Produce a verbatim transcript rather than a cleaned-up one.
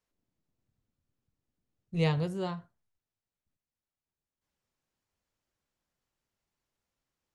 两个字啊。